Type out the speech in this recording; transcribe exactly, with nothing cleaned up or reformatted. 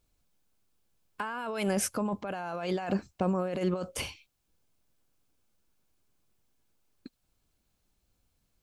Ah, bueno, es como para bailar, para mover el bote.